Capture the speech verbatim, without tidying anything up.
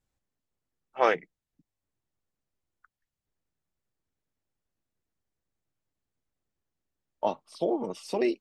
はい。あ、そうなんです。それ、